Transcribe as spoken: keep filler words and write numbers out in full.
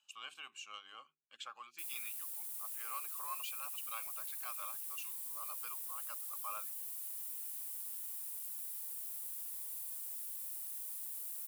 Στο δεύτερο επεισόδιο εξακολουθεί και είναι Γιούχου, αφιερώνει χρόνο σε λάθος πράγματα ξεκάθαρα και θα σου αναφέρω παρακάτω ένα παράδειγμα.